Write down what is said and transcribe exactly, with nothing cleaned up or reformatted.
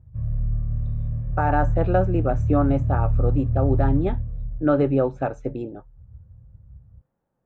Para hacer las libaciones a Afrodita Urania no debía usarse vino.